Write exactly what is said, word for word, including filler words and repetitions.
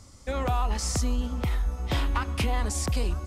You're all I see, I can't escape